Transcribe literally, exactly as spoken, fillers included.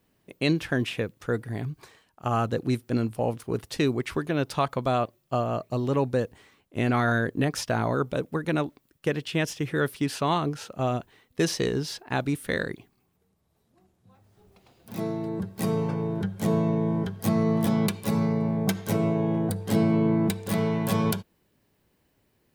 internship program uh, that we've been involved with too, which we're going to talk about uh, a little bit in our next hour, but we're going to get a chance to hear a few songs. Uh, this is Abbey Ferry.